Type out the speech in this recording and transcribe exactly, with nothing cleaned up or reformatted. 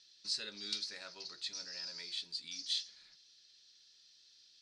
set of moves, they have over two hundred animations each.